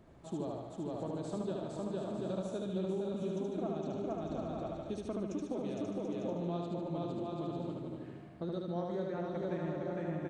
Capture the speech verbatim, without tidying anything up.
हुआ हुआ और मैं समझा समझा दरअसल ये लोग मुझे चुप कराना चाहते, इस पर मैं चुप हो गया और नमाज को नमाज हज़रत मुआविया बयान करते हैं